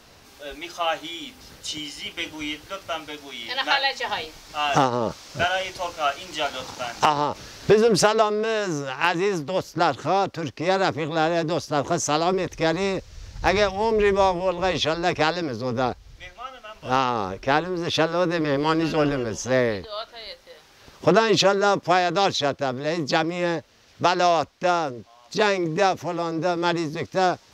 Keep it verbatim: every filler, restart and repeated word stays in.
میخواهید چیزی بگویید لطفاً بگویید. انا خالج هایی. آها. برای ترکا اینجا لطفاً. آها. Bizim salamımız aziz dostlarga, Türkiye rafiqları dostlarga salam etkili. Eğer umri bağ olga inşallah kelimiz o da. Ha, kelimiz inşallah o da mehmaniz olumuz. Xuda inşallah payadar şatabileyiz. Cemiye belaatda, cengde, falanda, merizlikte